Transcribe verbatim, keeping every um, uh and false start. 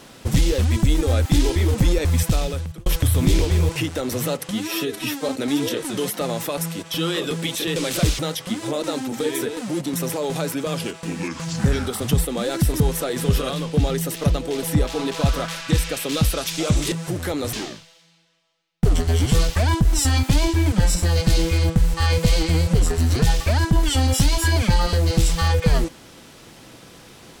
vé í pé víno aj pivo, pivo, vé í pé stále, trošku som mimo, mimo. Chytám za zadky, všetky špatné minže, dostávam facky, čo je do piče, idem aj zajť značky, hľadám tu vece, budím sa s hlavou hajzli vážne. Neviem kto som, čo som a jak som z oca i zožrať, pomaly sa spratám, polícia po mne pátra, dneska som na stračky a bude, kúkam na zlu.